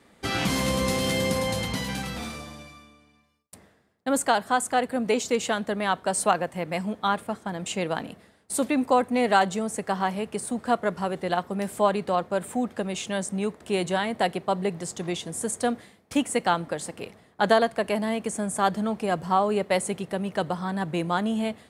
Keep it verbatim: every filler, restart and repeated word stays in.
नमस्कार, खास कार्यक्रम देश देशांतर में आपका स्वागत है। मैं हूं आरफा खानम शेरवानी। सुप्रीम कोर्ट ने राज्यों से कहा है कि सूखा प्रभावित इलाकों में फौरी तौर पर फूड कमिश्नर्स नियुक्त किए जाएं ताकि पब्लिक डिस्ट्रीब्यूशन सिस्टम ठीक से काम कर सके। अदालत का कहना है कि संसाधनों के अभाव या पैसे की कमी का बहाना बेमानी है